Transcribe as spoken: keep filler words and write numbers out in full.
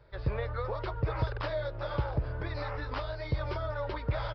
nigga. Welcome to my territory. Business is money and murder. We got